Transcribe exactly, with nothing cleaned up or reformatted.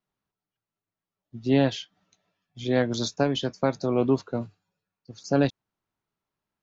Wiesz, że jak zostawisz otwartą lodówkę, to wcale się nie